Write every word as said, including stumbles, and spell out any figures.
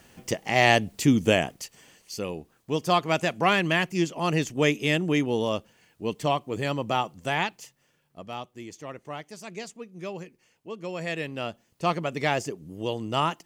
to add to that. So we'll talk about that. Brian Matthews on his way in. We will uh, we'll talk with him about that, about the start of practice. I guess we can go ahead. We'll go ahead and uh, talk about the guys that will not